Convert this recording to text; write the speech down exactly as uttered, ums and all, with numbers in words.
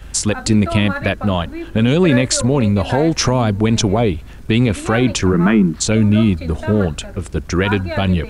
slept in the camp that night, and early next morning the whole tribe went away, being afraid to remain so near the haunt of the dreaded Bunyip.